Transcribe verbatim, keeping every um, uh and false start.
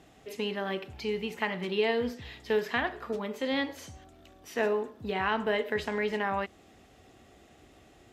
me to like do these kind of videos. So it was kind of a coincidence. So yeah, but for some reason I always